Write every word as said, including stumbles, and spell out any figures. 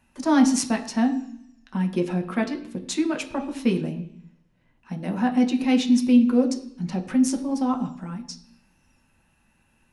That I suspect her, I give her credit for too much proper feeling. I know her education has been good and her principles are upright.